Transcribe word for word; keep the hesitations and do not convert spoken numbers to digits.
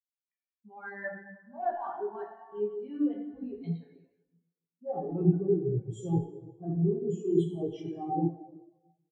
more, more about what you do and who you interview. Yeah, one could. So, like, the industry is called Chicago